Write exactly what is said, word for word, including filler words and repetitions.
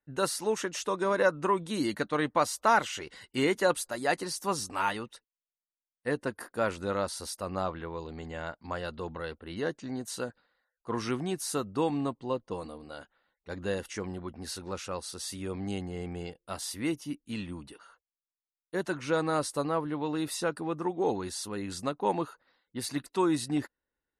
да слушать, что говорят другие, которые постарше, и эти обстоятельства знают. Этак каждый раз останавливала меня моя добрая приятельница, кружевница Домна Платоновна, когда я в чем-нибудь не соглашался с ее мнениями о свете и людях. Этак же она останавливала и всякого другого из своих знакомых, если кто из них